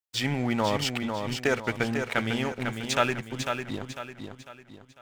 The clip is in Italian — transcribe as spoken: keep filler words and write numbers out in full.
Jim Wynorski interpreta in cameo un ufficiale di polizia.